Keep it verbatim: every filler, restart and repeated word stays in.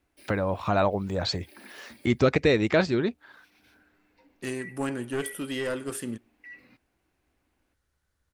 pero ojalá algún día sí. ¿Y tú a qué te dedicas, Yuri? Eh, bueno, yo estudié algo similar.